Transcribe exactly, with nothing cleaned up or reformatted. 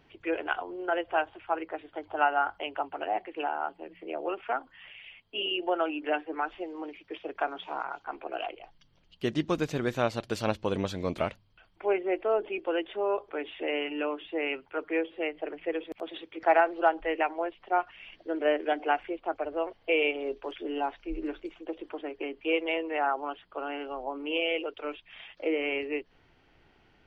Una de estas fábricas está instalada en Camponera, que es la cervecería Wolfram, y bueno, y las demás en municipios cercanos a Camponera. ¿Qué tipos de cervezas artesanas podremos encontrar? Pues de todo tipo. De hecho, pues eh, los eh, propios eh, cerveceros os explicarán durante la muestra, donde, durante la fiesta, perdón, eh, pues las, los distintos tipos de que tienen, algunos con, con miel, otros eh, de